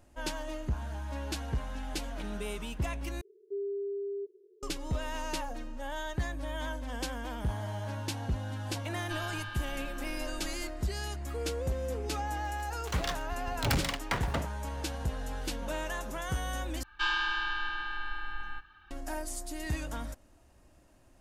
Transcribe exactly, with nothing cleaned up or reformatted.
And baby, I can na na na. And I know you came here with your crew, but I promise us to uh